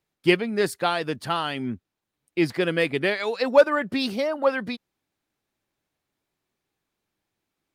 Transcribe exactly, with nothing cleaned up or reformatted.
giving this guy the time is going to make a difference. Whether it be him, whether it be